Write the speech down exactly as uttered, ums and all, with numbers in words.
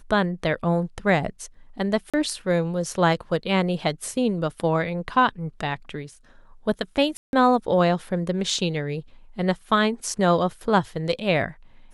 spun their own threads, and the first room was like what Annie had seen before in cotton factories, with a faint smell of oil from the machinery and a fine snow of fluff in the air.